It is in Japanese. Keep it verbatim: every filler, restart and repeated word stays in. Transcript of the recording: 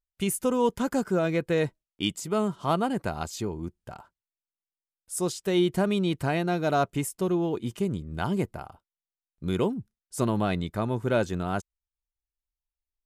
ピストルを高く上げて一番離れた足を撃った。そして痛みに耐えながらピストルを池に投げた。無論その前にカモフラージュの足